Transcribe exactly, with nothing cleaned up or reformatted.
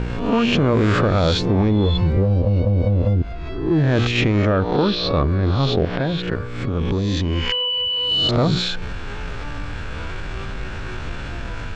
Fortunately for us, the wind was blowing. We had to change our course some and hustle faster for the blazing house.